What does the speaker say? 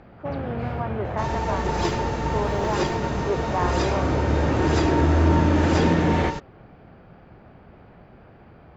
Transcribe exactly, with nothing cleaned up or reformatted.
พรุ่งนี้วันหยุดราชการรู้หรือยังหยุดยาวด้วย